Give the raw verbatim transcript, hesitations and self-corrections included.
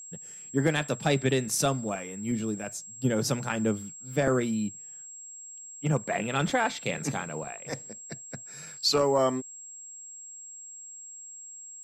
you're going to have to pipe it in some way. And usually that's, you know, some kind of very, you know, banging on trash cans kind of way. So, um,